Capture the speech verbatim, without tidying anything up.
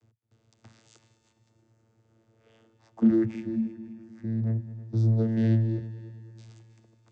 Включи фильм «Знамение».